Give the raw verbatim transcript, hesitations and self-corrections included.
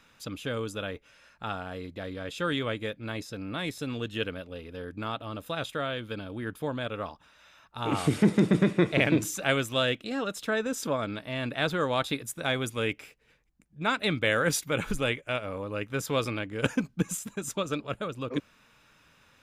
some shows that I, I, I assure you I get nice and nice and legitimately. They're not on a flash drive in a weird format at all. Um, and I was like, yeah, let's try this one. And as we were watching, it's, I was like, not embarrassed, but I was like, uh-oh, like this wasn't a good, this, this wasn't what I was looking for.